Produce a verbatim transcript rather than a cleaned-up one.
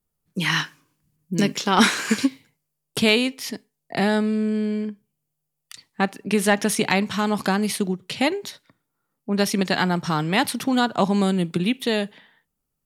Ja, hm. na klar. Kate ähm, hat gesagt, dass sie ein Paar noch gar nicht so gut kennt und dass sie mit den anderen Paaren mehr zu tun hat. Auch immer eine beliebte